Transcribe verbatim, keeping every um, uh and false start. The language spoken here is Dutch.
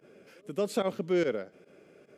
dat dat zou gebeuren.